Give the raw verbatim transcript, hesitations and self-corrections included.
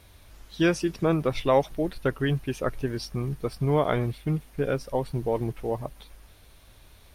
Hier sieht man das Schlauchboot der Greenpeace-Aktivisten, das nur einen fünf P S Außenbordmotor hat.